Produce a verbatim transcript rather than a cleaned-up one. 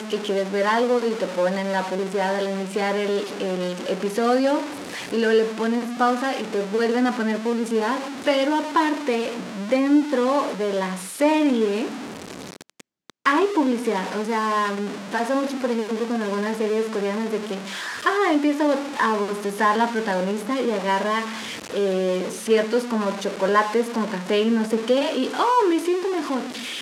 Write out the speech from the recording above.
que quieres ver algo y te ponen la publicidad al iniciar el, el episodio y luego le pones pausa y te vuelven a poner publicidad, pero aparte dentro de la serie hay publicidad. O sea, pasa mucho, por ejemplo, con algunas series coreanas de que ah, empieza a bostezar la protagonista y agarra eh, ciertos como chocolates con café y no sé qué y oh, me siento mejor.